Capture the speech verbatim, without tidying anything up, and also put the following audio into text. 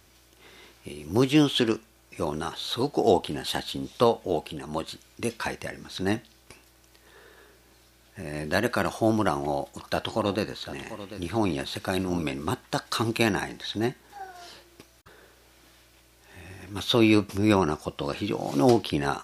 矛盾するようなすごく大きな写真と大きな文字で書いてありますね。えー、誰からホームランを打ったところでですね、日本や世界の運命に全く関係ないんですね。えーまあ、そういうようなことが非常に大きな